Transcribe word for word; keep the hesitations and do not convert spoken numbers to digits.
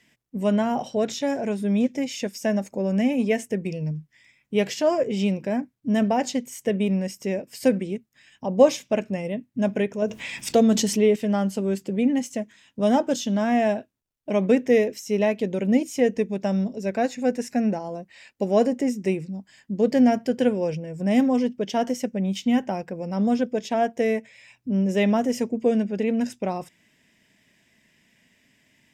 Вона хоче розуміти, що все навколо неї є стабільним. Якщо жінка не бачить стабільності в собі або ж в партнері, наприклад, в тому числі фінансової стабільності, вона починає робити всілякі дурниці, типу там закачувати скандали, поводитись дивно, бути надто тривожною. В неї можуть початися панічні атаки, вона може почати м, займатися купою непотрібних справ.